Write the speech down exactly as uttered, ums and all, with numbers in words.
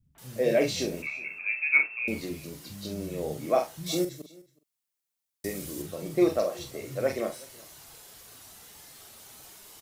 えー、来週にじゅういちにち金曜日は新宿全部歌にて歌わせていただきます。